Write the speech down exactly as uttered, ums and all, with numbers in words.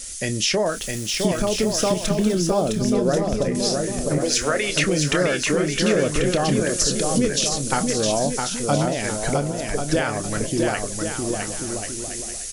In short, in short, he felt himself to be in love in the right place, and was ready to endure a great deal of predominance, which, after all, a man could adapt down when he liked.